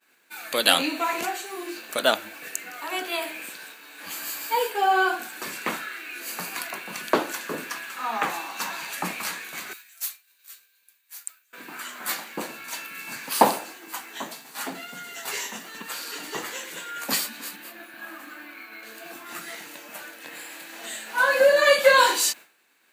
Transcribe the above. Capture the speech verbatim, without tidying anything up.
Put down. You bought your shoes. Put down. Right there. There you go.